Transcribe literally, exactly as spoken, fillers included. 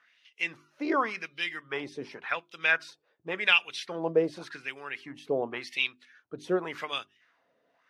In theory, the bigger bases should help the Mets. Maybe not with stolen bases because they weren't a huge stolen base team, but certainly from a